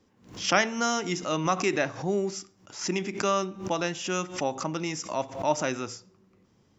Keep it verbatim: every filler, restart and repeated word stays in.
China is a market that holds significant potential for companies of all sizes.